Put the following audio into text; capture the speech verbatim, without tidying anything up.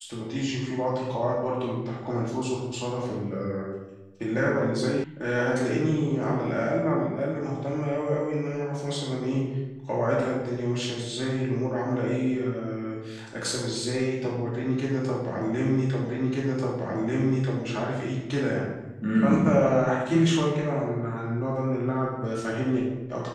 استراتيجي، وفي بعض القواعد برضو اللي بتحكم الفوز والخسارة في ال- في اللعبة اللي زي دي. آه، هتلاقيني على الأقل على الأقل مهتم أوي أوي إن أنا أعرف مثلا إيه قواعدها، الدنيا ماشية إزاي، الأمور عاملة إيه، آه، أكسب إزاي، طب وريني كده، طب علمني، طب وريني كده، طب علمني، طب مش عارف إيه كده يعني. فأنت احكي لي شوية كده عن عن النوع ده من اللعب، فهمني أكتر.